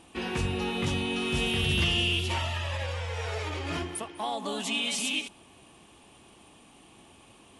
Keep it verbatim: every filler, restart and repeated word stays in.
For all those years he